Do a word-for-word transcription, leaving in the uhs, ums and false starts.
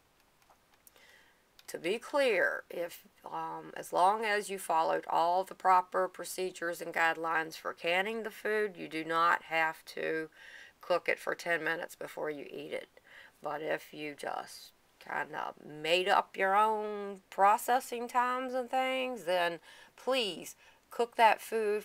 To be clear, if um, as long as you followed all the proper procedures and guidelines for canning the food, you do not have to cook it for ten minutes before you eat it. But if you just kind of made up your own processing times and things, then please cook that food